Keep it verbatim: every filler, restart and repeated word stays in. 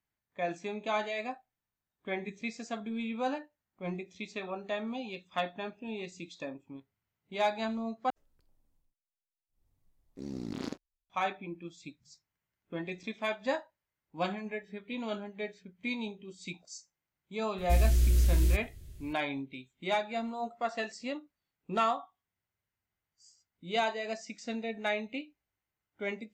Calcium क्या आ जाएगा, तेईस से सब डिविजिबल है, तेईस से वन टाइम में, ये फाइव टाइम्स में, ये सिक्स टाइम्स में, ये आ गया हम लोगों के पास five into six, twenty three five जा one hundred fifteen, one hundred fifteen into six, ये हो जाएगा सिक्स हंड्रेड नाइंटी। ये आ गया हम लोगों के पास एलसीएम। नाउ ये आ जाएगा सिक्स हंड्रेड नाइंटी, ट्वेंटी